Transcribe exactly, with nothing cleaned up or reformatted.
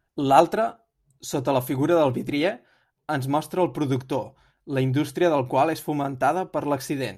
L'altre, sota la figura del vidrier, ens mostra el productor, la indústria del qual és fomentada per l'accident.